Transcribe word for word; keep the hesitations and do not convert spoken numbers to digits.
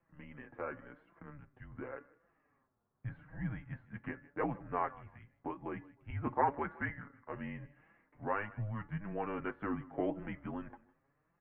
main antagonist, for them to do that is really, is again, that was not easy. But, like, he's a complex figure. I mean, Ryan Coogler didn't want to necessarily call him a villain.